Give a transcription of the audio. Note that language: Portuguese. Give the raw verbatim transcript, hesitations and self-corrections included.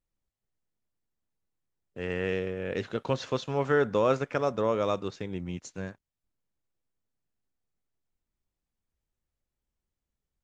É, é como se fosse uma overdose daquela droga lá do Sem Limites, né?